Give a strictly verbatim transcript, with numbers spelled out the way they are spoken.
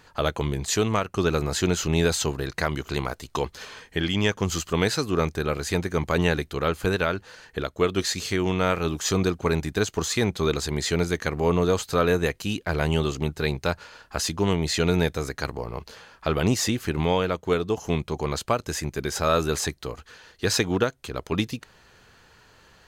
a la Convención Marco de las Naciones Unidas sobre el Cambio Climático. En línea con sus promesas durante la reciente campaña electoral federal, el acuerdo exige una reducción del cuarenta y tres por ciento de las emisiones de carbono de Australia de aquí al año dos mil treinta, así como emisiones netas de carbono. Albanese firmó el acuerdo junto con las partes interesadas del sector y asegura que la política